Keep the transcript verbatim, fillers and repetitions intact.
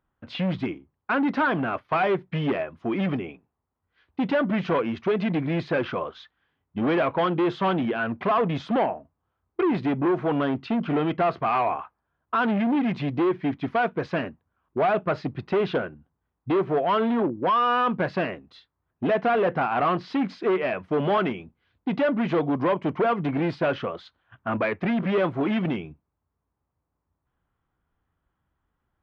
Tuesday, and the time now five p m for evening. The temperature is twenty degrees Celsius. The weather can dey sunny and cloudy small. Breeze dey blow for nineteen kilometers per hour, and humidity dey fifty-five percent, while precipitation dey for only one percent. Later later around six a m for morning, the temperature go drop to twelve degrees Celsius, and by three p m for evening,